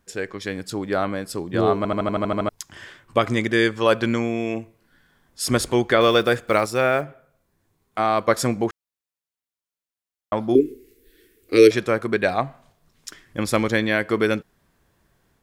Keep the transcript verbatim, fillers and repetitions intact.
co, jako, že něco uděláme, co uděláme. No. Pak někdy v lednu jsme spolu kalili tady v Praze a pak jsem mu pouštěl album, takže to jakoby dá. Jen samozřejmě jakoby ten